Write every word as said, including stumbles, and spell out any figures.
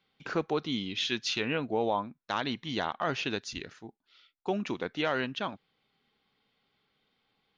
科波蒂是前任国王达里毕亚二世的姐夫，公主的第二任丈夫。